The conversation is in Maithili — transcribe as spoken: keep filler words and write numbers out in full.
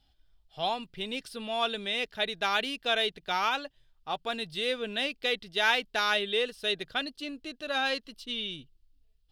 हम फीनिक्स मॉलमे खरीदारी करैत काल अपन जेब नहि कटि जाय ताहिलेल सदिखन चिन्तित रहैत छी।